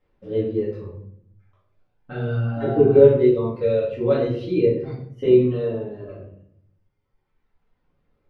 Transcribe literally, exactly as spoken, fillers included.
Vraie vie à toi. Un peu Euh, girly, donc euh, tu vois, les filles, c'est une, euh,